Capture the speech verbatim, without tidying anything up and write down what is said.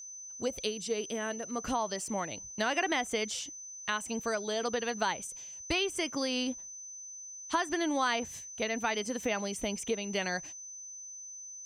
with A J and McCall this morning. Now, I got a message asking for a little bit of advice. Basically, husband and wife get invited to the family's Thanksgiving dinner.